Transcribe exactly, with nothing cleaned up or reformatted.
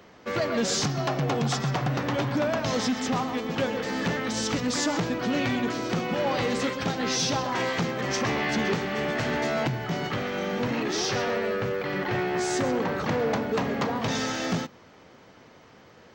When the snow's and your girls are talking dirt, the skin is soft and clean, the boys are kind of shy and trying to look mean. The moon is shining, so cold in the light.